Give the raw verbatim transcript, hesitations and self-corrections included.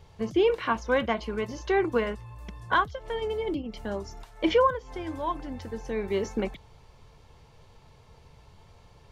the same password that you registered with after filling in your details. If you want to stay logged into the service, make